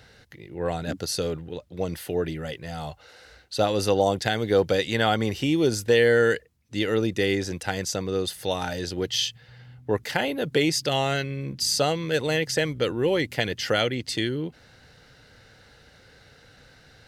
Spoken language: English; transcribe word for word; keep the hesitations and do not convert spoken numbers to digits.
We're on episode one forty right now. So that was a long time ago. But, you know, I mean, he was there the early days and tying some of those flies, which were kind of based on some Atlantic salmon, but really kind of trouty too.